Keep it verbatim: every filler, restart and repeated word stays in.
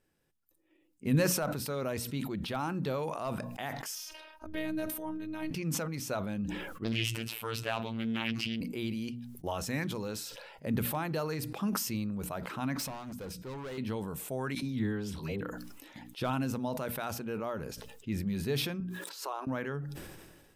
In this episode, I speak with John Doe of X, a band that formed in nineteen seventy-seven, released its first album in nineteen eighty, Los Angeles, and defined L A's punk scene with iconic songs that still rage over forty years later. John is a multifaceted artist. He's a musician, songwriter,